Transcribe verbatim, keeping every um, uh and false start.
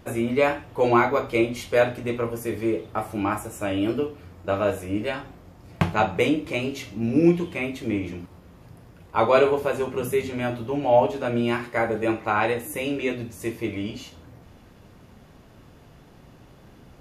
Vasilha com água quente, espero que dê para você ver a fumaça saindo da vasilha. Tá bem quente, muito quente mesmo. Agora eu vou fazer o procedimento do molde da minha arcada dentária, sem medo de ser feliz.